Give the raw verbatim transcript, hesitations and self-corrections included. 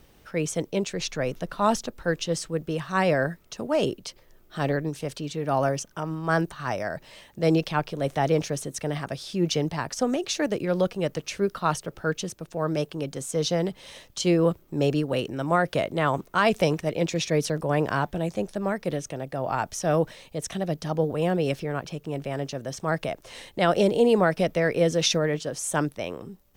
increase in interest rate, the cost to purchase would be higher to wait, one hundred fifty-two dollars a month higher. Then you calculate that interest, it's going to have a huge impact. So make sure that you're looking at the true cost of purchase before making a decision to maybe wait in the market. Now, I think that interest rates are going up, and I think the market is going to go up. So it's kind of a double whammy if you're not taking advantage of this market. Now, in any market, there is a shortage of something.